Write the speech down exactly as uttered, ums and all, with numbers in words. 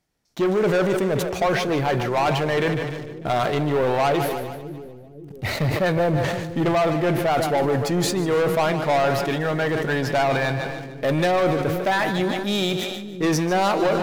Get rid of everything that's partially hydrogenated uh, in your life, and then eat a lot of the good fats while reducing your refined carbs, getting your omega threes dialed in, and know that the fat you eat is not what